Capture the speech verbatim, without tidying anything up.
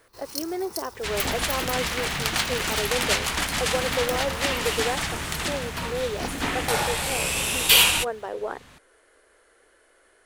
A few minutes afterward, I saw Marjorie peep out a window of one of the large rooms of the restaurant, seeing camellias as they took hold, one by one.